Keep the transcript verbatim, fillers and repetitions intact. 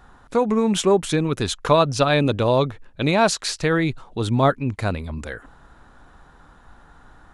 Phil Bloom slopes in with his cod's eye and the dog, and he asks Terry, was Martin Cunningham there?